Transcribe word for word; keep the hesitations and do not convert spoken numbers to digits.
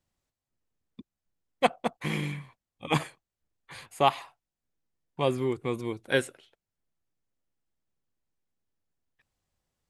صح. مظبوط مظبوط، اسأل.